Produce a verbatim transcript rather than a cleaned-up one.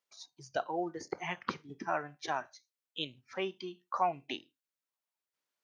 is the oldest active Lutheran church in Fayette County.